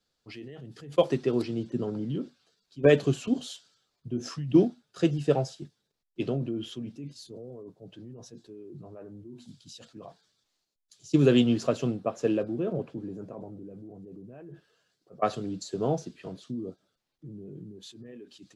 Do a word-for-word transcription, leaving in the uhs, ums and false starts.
on génère une très forte hétérogénéité dans le milieu qui va être source de flux d'eau très différenciés et donc de solutés qui seront contenus dans, cette, dans la lame d'eau qui, qui circulera. Ici, vous avez une illustration d'une parcelle labourée, on retrouve les interbandes de labour en diagonale, préparation du lit de semences, et puis en dessous, une, une semelle qui était